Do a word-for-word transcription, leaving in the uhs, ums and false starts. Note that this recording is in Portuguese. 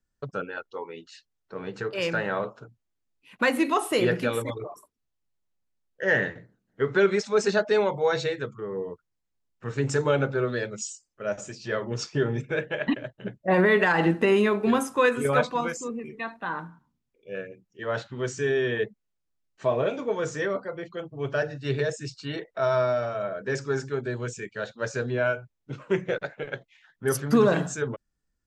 Alta, né, atualmente. Atualmente é o que está em É. alta. Mas e você? E Do que que aquela. você gosta? É, eu pelo visto você já tem uma boa agenda pro, pro fim de semana, pelo menos, para assistir alguns filmes, né? É verdade, tem algumas coisas Eu que eu acho que posso você. resgatar. Eu acho que você. Falando com você, eu acabei ficando com vontade de reassistir a dez Coisas que eu odeio em você, que eu acho que vai ser a minha, meu filme do fim de Sua. semana.